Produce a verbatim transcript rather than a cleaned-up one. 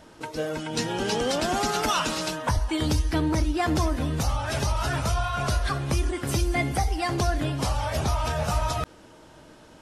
कमरिया मोरे